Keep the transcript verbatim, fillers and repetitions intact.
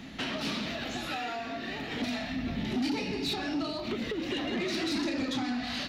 So, you take the trundle. I'm pretty sure she took the trundle.